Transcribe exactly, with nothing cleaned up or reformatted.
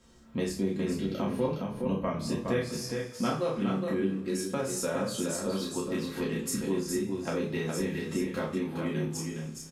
Mais espérez que tout en forme, nous parlons de ce texte. Je rappelle que l'espace ça, sur l'espace côté, nous faisons des petits posés avec des invités qui ont évolué.